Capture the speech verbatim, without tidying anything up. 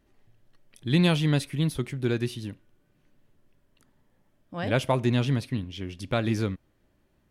L'énergie masculine s'occupe de la décision. Ouais. Et là, je parle d'énergie masculine. Je ne dis pas les hommes.